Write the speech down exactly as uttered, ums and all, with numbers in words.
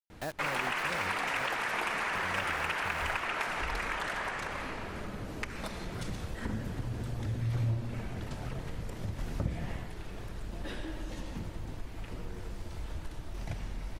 At my return,